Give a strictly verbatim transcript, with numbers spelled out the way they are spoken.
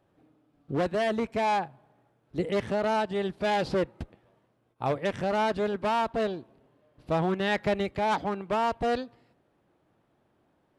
وذلك لإخراج الفاسد أو إخراج الباطل، فهناك نكاح باطل